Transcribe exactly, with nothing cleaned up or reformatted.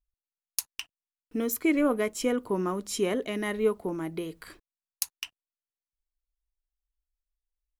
Nus kiriwo gi achiel kuom auchiel en ariyo kuom adek.